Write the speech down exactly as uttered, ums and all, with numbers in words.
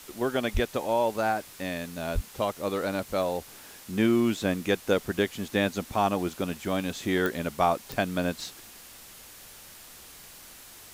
we're going to get to all that and uh, talk other N F L news and get the predictions. Dan Zampano is going to join us here in about ten minutes.